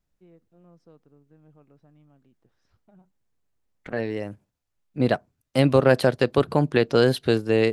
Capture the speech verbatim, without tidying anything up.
Sí, con nosotros, de mejor los animalitos. Re bien. Mira, emborracharte por completo después de